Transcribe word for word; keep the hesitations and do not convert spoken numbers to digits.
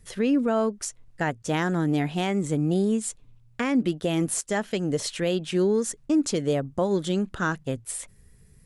three rogues got down on their hands and knees and began stuffing the stray jewels into their bulging pockets.